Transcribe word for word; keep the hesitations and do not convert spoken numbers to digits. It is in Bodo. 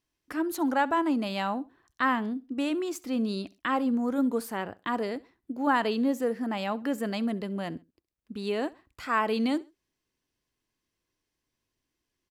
ओंखाम संग्रा बानायनायाव, आं बे मिस्थ्रिनि आरिमु रोंग'सार आरो गुवारै नोजोर होनायाव गोजोन्नाय मोनदोंमोन। बियो थारैनो